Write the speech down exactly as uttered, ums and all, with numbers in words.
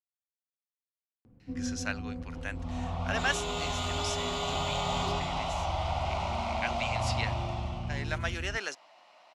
Que eso es algo importante. Además, este, no sé, ¿qué opinan ustedes? Eh, audiencia. Eh, la mayoría de las